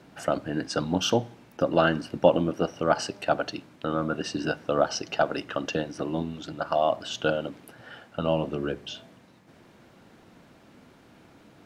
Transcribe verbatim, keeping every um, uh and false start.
foramen. It's a muscle that lines the bottom of the thoracic cavity. Remember, this is the thoracic cavity. It contains the lungs and the heart, the sternum, and all of the ribs.